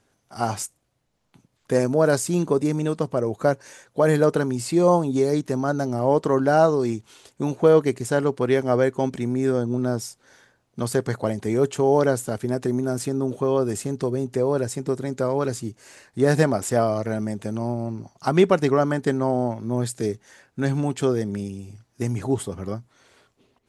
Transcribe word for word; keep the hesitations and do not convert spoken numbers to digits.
Hasta- Te demora cinco o diez minutos para buscar cuál es la otra misión y ahí te mandan a otro lado y, y un juego que quizás lo podrían haber comprimido en unas, no sé, pues cuarenta y ocho horas, al final terminan siendo un juego de ciento veinte horas, ciento treinta horas y ya es demasiado realmente. No, no- a mí particularmente no, no, este, no es mucho de mi, de mis gustos, ¿verdad?